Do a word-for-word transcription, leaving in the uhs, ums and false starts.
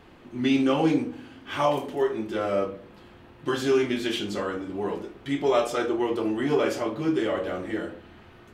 me knowing how important uh, Brazilian musicians are in the world. People outside the world don't realize how good they are down here.